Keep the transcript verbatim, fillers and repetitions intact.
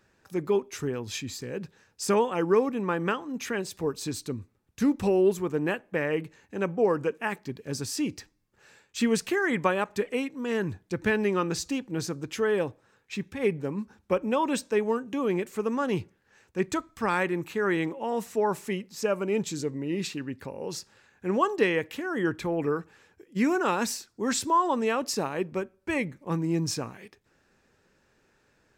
the goat trails, she said. So I rode in my mountain transport system, two poles with a net bag and a board that acted as a seat. She was carried by up to eight men, depending on the steepness of the trail. She paid them, but noticed they weren't doing it for the money. They took pride in carrying all four feet seven inches of me, she recalls. And one day a carrier told her, "You and us, we're small on the outside, but big on the inside."